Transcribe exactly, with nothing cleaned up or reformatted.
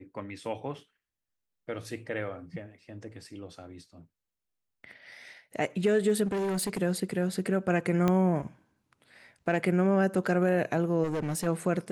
con mis ojos, pero sí creo en gen- gente que sí los ha visto. Eh, Yo, yo siempre digo sí creo, sí creo, sí creo, para que no, para que no me vaya a tocar ver algo demasiado fuerte